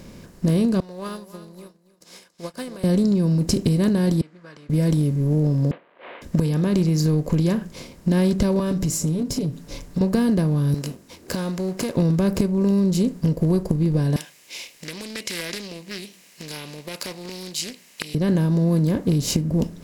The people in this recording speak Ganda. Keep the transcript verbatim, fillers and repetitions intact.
naye nga muwanvu nnyo. Wakayima yalinnya omuti era n'alya ebibala ebyali ebiwoomu. Bwe yamaliriza okulya n'ayita Wampisi nti, muganda wange kambuuke ombake bulungi nkuwe ku bibala. Ne munne teyali mubi ng'amubaka bulungi era n'amuwonya ekigwo.